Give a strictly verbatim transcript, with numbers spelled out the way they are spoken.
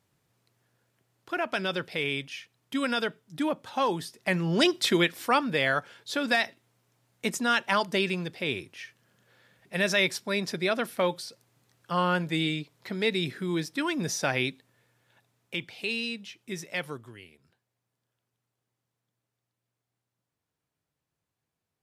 Put up another page, do another, do a post and link to it from there so that it's not outdating the page. And as I explained to the other folks on the committee who is doing the site, a page is evergreen.